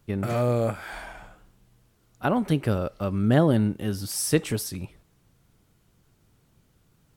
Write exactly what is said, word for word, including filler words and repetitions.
And uh, I don't think a, a melon is citrusy.